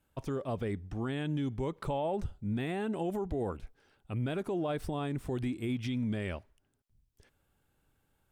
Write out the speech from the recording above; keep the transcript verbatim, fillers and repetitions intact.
author of a brand new book called Man Overboard, a medical lifeline for the aging male.